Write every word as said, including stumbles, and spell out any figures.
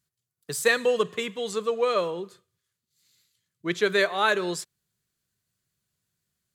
Assemble the peoples of the world, which of their idols